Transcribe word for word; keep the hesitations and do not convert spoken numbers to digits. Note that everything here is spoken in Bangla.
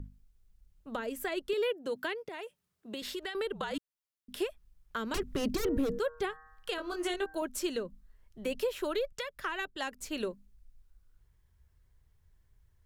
বাইসাইকেলের দোকানটায় বেশি দামের বাইক দেখে আমার পেটের ভেতরটা কেমন যেন করছিল। দেখে শরীরটা খারাপ লাগছিল।